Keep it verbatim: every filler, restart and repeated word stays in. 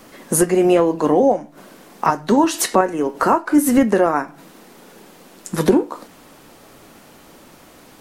Загремел гром, а дождь полил, как из ведра. Вдруг